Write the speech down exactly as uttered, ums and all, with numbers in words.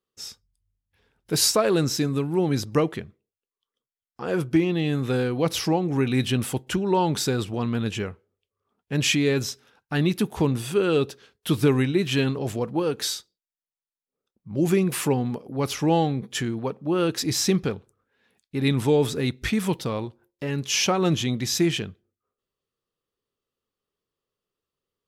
The silence in the room is broken. "I've been in the what's wrong religion for too long," says one manager. And she adds, "I need to convert to the religion of what works." Moving from what's wrong to what works is simple. It involves a pivotal and challenging decision.